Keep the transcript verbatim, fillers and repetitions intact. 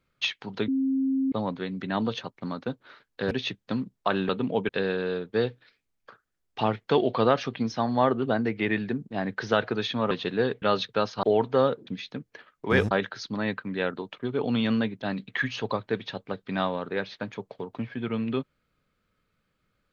Hiç burada çatlamadı. Benim binam da çatlamadı. Ee, çıktım, alladım o bir ee, ve parkta o kadar çok insan vardı. Ben de gerildim. Yani kız arkadaşım var acele. Birazcık daha sağ orada gitmiştim. Hı Ve hı. sahil kısmına yakın bir yerde oturuyor ve onun yanına git. Yani iki üç sokakta bir çatlak bina vardı. Gerçekten çok korkunç bir durumdu.